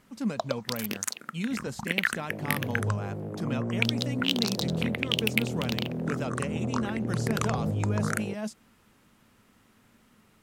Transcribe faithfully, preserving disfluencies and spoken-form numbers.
Ultimate no-brainer. Use the Stamps dot com mobile app to mail everything you need to keep your business running with up to eighty-nine percent off U S P S